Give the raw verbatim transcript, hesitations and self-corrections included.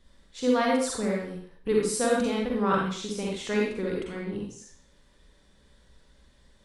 She lighted squarely, but it was so damp and rotten she sank straight through it to her knees.